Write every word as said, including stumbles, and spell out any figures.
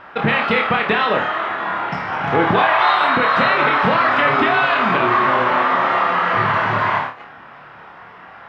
The pancake by Dowler. We play on, but Katie Clark again.